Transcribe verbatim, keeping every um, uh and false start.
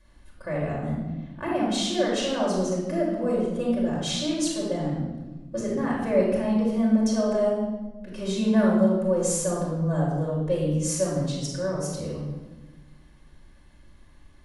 cried Evelyn. "I am sure Charles was a good boy to think about shoes for them. Was it not very kind of him, Matilda? Because you know little boys seldom love little babies so much as girls do."